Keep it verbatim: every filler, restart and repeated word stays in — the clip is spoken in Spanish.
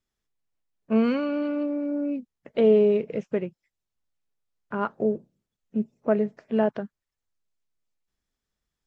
Mm, eh, espere. A, U. ¿Cuál es plata?